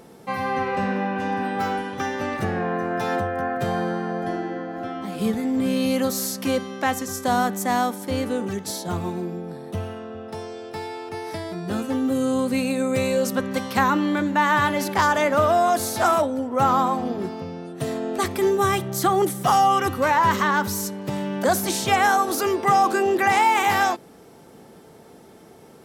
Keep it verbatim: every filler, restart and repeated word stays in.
I hear the needle skip as it starts our favorite song. Another movie reels, but the cameraman has got it all so wrong. Black and white toned photographs, dusty shelves and broken glass.